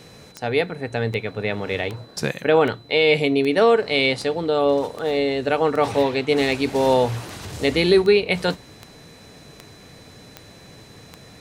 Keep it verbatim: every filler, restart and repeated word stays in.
Sabía perfectamente que podía morir ahí. Sí. Pero bueno, eh, inhibidor, eh, segundo eh, dragón rojo que tiene el equipo de Team Liquid. Estos